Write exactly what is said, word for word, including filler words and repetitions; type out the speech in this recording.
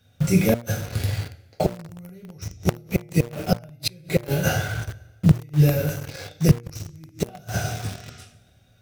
pratica continueremo sicuramente alla ricerca del, delle possibilità